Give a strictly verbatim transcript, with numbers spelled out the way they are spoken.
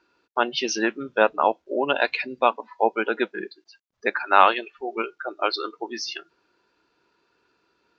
Manche Silben werden auch ohne erkennbare Vorbilder gebildet, der Kanarienvogel kann also improvisieren.